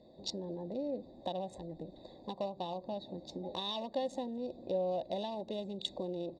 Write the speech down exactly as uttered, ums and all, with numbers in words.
వచ్చింది అన్నది తర్వాత సంగతి. నాకు ఒక అవకాశం వచ్చింది. ఆ అవకాశాన్ని ఎలా ఉపయోగించుకొని